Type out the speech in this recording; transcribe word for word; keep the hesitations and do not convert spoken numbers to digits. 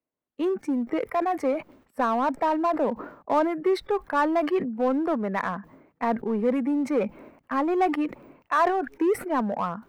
ᱤᱧ ᱪᱤᱱᱛᱟᱹᱜ ᱠᱟᱱᱟ ᱡᱮ ᱥᱟᱶᱟᱨ ᱛᱟᱞᱢᱟ ᱫᱚ ᱚᱱᱤᱨᱫᱤᱥᱴᱚ ᱠᱟᱞ ᱞᱟᱹᱜᱤᱫ ᱵᱚᱱᱫᱚ ᱢᱮᱱᱟᱜᱼᱟ ᱟᱨ ᱩᱭᱦᱟᱹᱨ ᱤᱫᱟᱹᱧ ᱡᱮ ᱟᱞᱮ ᱞᱟᱹᱜᱤᱫ ᱟᱨᱦᱚᱸ ᱛᱤᱥ ᱧᱟᱢᱚᱜᱼᱟ ᱾